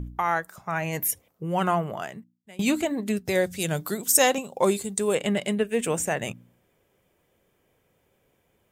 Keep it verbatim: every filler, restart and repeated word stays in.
our clients one-on-one. Now, you can do therapy in a group setting or you can do it in an individual setting.